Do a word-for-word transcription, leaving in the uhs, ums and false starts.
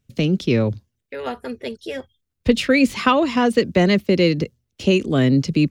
Thank you. You're welcome. Thank you. Patrice, how has it benefited Caitlin to be